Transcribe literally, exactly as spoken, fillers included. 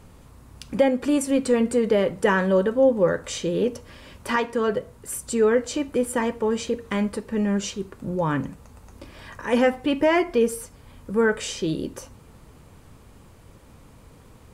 Then please return to the downloadable worksheet titled Stewardship, Discipleship, Entrepreneurship one. I have prepared this worksheet